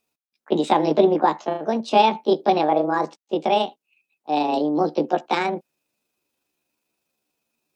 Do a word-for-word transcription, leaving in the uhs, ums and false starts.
Quindi saranno i primi quattro concerti, poi ne avremo altri tre, ehm, molto importanti.